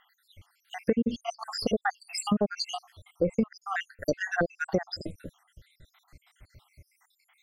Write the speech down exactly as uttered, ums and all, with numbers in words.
Ezin